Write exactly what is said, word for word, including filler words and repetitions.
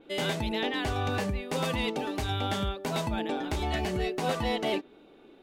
Amina na rozi wone tunga kwa pana amina kase kote dek